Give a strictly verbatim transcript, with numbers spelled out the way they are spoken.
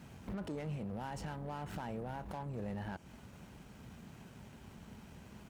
เมื่อกี้ยังเห็นว่าช่างว่าไฟว่ากล้องอยู่เลยนะฮะ